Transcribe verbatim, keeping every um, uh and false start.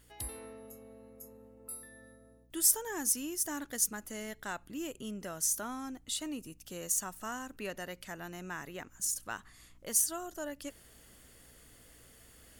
دوستان عزیز، در قسمت قبلی این داستان شنیدید که سفر بیادر کلان مریم است و اصرار داره که